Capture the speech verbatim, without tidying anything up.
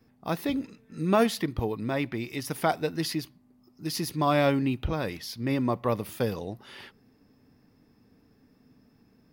I think most important maybe is the fact that this is this is my only place. Me and my brother Phil.